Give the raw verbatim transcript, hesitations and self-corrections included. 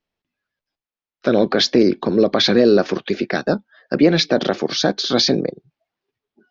Tant el castell com la passarel·la fortificada havien estat reforçats recentment.